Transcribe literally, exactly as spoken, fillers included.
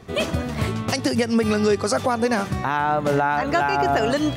Anh tự nhận mình là người có giác quan thế nào? À là anh có là... cái, cái sự linh